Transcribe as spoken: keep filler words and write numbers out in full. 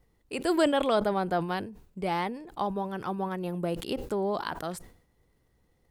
Itu bener loh teman-teman. Dan omongan-omongan yang baik itu atau